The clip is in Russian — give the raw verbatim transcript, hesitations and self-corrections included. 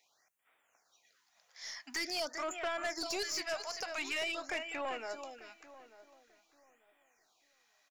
Да нет, да просто нет, она ведет себя, будто бы я ее котенок.